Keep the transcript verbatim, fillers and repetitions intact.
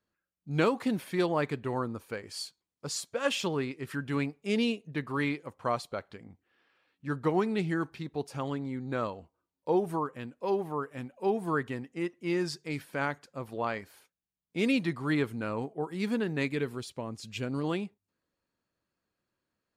No can feel like a door in the face, especially if you're doing any degree of prospecting. You're going to hear people telling you no over and over and over again. It is a fact of life. Any degree of no, or even a negative response generally,